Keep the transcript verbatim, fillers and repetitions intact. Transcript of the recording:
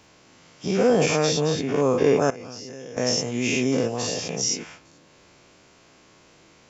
Given most people make mindset and usually more expensive.